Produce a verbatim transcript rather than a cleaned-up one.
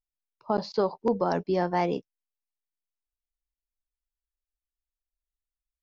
پاسخگو بار بیاورید.